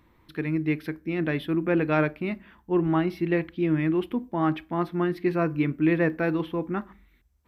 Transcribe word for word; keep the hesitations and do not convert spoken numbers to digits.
करेंगे, देख सकते हैं ढाई सौ रुपये लगा रखे हैं और माइंस सिलेक्ट किए हुए हैं दोस्तों। पाँच पाँच माइंस के साथ गेम प्ले रहता है दोस्तों अपना।